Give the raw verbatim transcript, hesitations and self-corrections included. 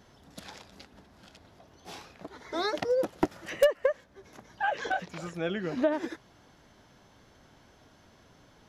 Du er så snäll, Hugo.